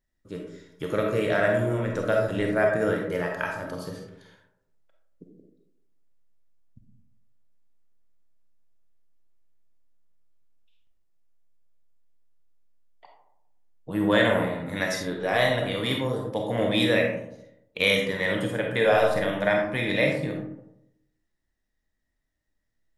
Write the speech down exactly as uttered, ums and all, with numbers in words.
Porque yo creo que ahora mismo me toca salir rápido de, de la casa, entonces, muy bueno. En, en la ciudad en la que yo vivo es un poco movida. eh, El tener un chofer privado será un gran privilegio.